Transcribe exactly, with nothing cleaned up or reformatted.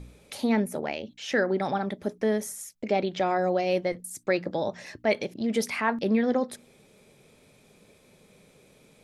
cans away. Sure, we don't want them to put the spaghetti jar away that's breakable, but if you just have in your little